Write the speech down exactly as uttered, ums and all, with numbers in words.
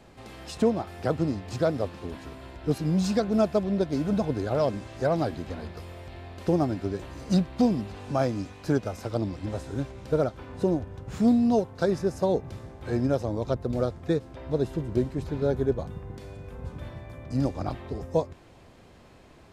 貴重な逆に時間だったと思うんですよ。要するに短くなった分だけいろんなことやら、やらないといけないと。トーナメントでいっぷんまえに釣れた魚もいますよね。だからその糞の大切さを皆さん分かってもらってまた一つ勉強していただければいいのかなとは